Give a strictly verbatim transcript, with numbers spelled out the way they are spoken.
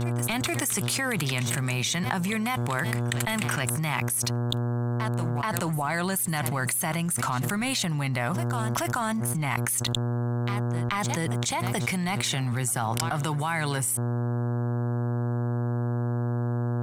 Enter the security information of your network and click Next. At the, At the Wireless Network Settings confirmation window, click on, click on Next. At the, At check, the, the check the connection result of the wireless